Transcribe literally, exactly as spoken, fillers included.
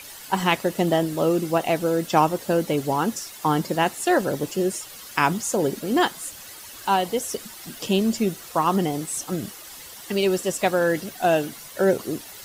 a hacker can then load whatever Java code they want onto that server, which is absolutely nuts. Uh, this came to prominence. Um, I mean, it was discovered uh, early,